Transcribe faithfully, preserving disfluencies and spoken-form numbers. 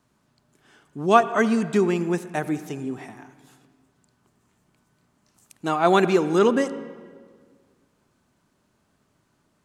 What are you doing with everything you have? Now, I want to be a little bit